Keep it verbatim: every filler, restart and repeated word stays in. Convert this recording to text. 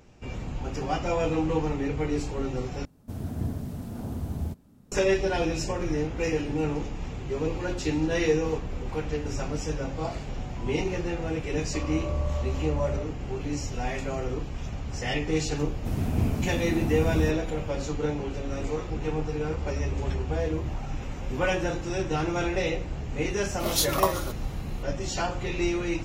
మంచి వాతావరణంలో మనం ఏర్పాటు చేసుకోవడం జరుగుతుంది. సరే అయితే నాకు తెలుసుకోవడానికి ఎప్పుడై వెళ్ళినాను ఎవరు కూడా చిన్న ఏదో ఒకటి రెండు సమస్య తప్ప మెయిన్ ఏంటంటే వాళ్ళకి electricity, drinking water, police, law and order, sanitation, ముఖ్యంగా ఇవి దేవాలయాలు అక్కడ పరిశుభ్రంగా ఉంచడానికి కూడా ముఖ్యమంత్రి గారు పదిహేను కోట్ల రూపాయలు ఇవ్వడం జరుగుతుంది. దానివల్లనే మేజర్ సమస్య అంటే ప్రతి షాప్కి వెళ్ళి